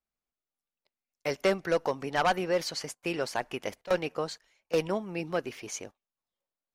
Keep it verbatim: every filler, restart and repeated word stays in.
El templo combinaba diversos estilos arquitectónicos en un mismo edificio.